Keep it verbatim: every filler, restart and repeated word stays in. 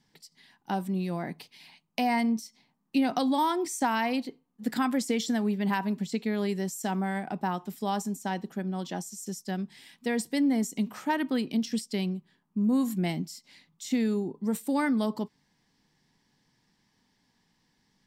of New York. And, you know, alongside the conversation that we've been having, particularly this summer, about the flaws inside the criminal justice system, there's been this incredibly interesting movement to reform local